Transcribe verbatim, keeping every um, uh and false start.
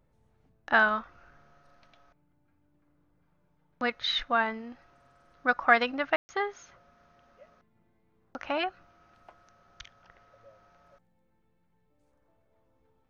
Oh. Which one? Recording devices? Okay.